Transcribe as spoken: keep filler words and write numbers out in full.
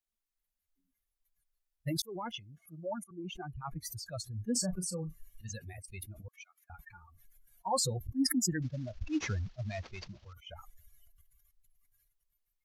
Thanks for watching. For more information on topics discussed in this episode, visit Matt's Basement Workshop dot com. Also, please consider becoming a patron of Matt's Basement Workshop.